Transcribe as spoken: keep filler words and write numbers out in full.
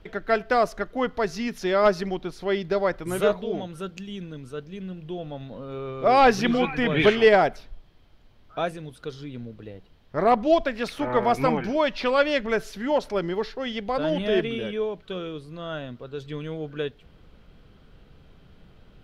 Как альта, с какой позиции азимуты свои давай-то наверху? За домом, за длинным, за длинным домом. Э, азимуты, блядь! Азимут скажи ему, блядь. Работайте, сука, а, вас ноль. Там двое человек, блядь, с веслами. Вы что, ебанутые, да не ори, блядь? Ёпта, знаем. Подожди, у него, блядь...